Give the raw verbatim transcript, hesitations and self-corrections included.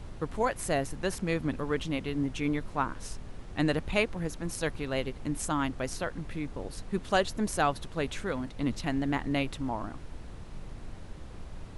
Report says that this movement originated in the junior class, and that a paper has been circulated and signed by certain pupils who pledged themselves to play truant and attend the matinee tomorrow.